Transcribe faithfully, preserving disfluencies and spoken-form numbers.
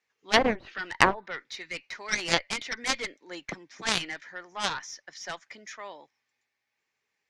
Letters from Albert to Victoria intermittently complain of her loss of self-control.